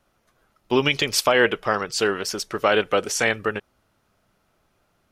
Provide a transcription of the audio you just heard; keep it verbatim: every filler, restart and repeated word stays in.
Bloomington's fire department service is provided by the San Bernardino